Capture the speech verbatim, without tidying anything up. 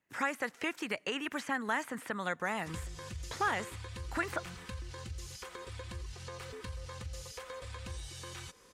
priced at fifty to eighty percent less than similar brands. Plus, Quince...